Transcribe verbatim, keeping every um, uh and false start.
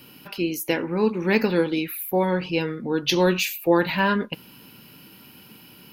jockeys that rode regularly for him were George Fordham and